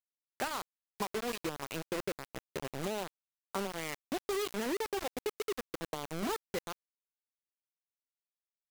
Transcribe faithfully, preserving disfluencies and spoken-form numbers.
が、まあ、多いような印象を受けたんですけれども、あのね、本当に何事も起きることが待ってな